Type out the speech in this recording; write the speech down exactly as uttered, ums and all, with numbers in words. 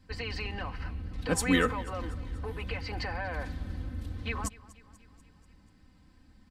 It was easy enough. The That's real weird. Problem will be getting to her. You